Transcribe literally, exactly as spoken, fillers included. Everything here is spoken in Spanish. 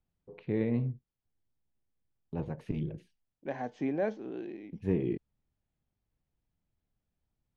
que las axilas. Las axilas, uy, Sí,